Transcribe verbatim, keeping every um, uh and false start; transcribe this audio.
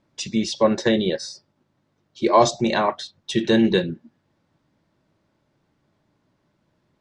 to be spontaneous. He asked me out to din-din.